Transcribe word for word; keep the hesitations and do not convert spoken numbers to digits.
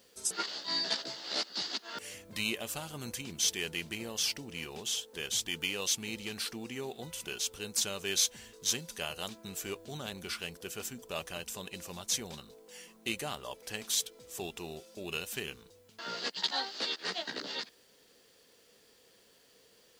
Die erfahrenen Teams der De Beers Studios, des De Beers Medienstudio und des Printservice sind Garanten für uneingeschränkte Verfügbarkeit von Informationen, egal ob Text, Foto oder Film.